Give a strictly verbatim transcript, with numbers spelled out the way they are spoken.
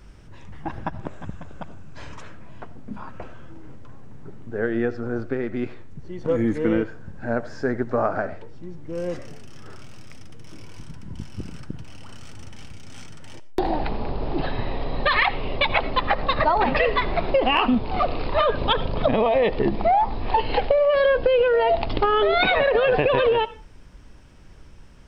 There he is with his baby. She's hooked. He's good. Gonna have to say goodbye. She's good. Going. What? He had a big erect tongue.